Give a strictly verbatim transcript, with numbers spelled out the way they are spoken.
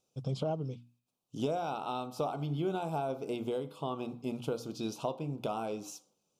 Thanks for having me. Yeah. Um, so, I mean, you and I have a very common interest, which is helping guys